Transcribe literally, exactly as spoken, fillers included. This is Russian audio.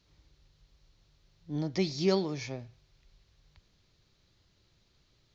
надоел уже